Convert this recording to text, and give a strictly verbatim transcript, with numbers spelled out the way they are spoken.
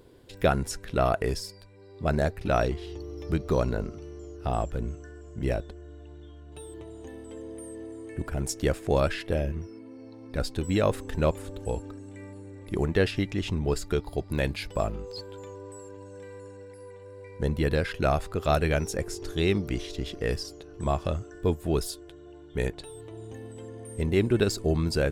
ganz klar ist, wann er gleich begonnen haben wird. Du kannst dir vorstellen, dass du wie auf Knopfdruck die unterschiedlichen Muskelgruppen entspannst. Wenn dir der Schlaf gerade ganz extrem wichtig ist, mache bewusst mit, indem du das umsetzt,